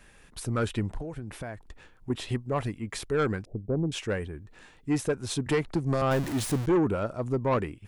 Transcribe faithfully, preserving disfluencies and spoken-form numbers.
The most important fact which hypnotic experiments have demonstrated is that the subjective mind is the builder of the body.